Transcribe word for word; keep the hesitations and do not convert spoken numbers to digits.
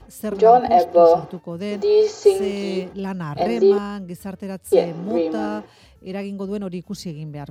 John Eber ze lan harreman, gizarteratze mota, eragingo duen hori ikusi egin behar.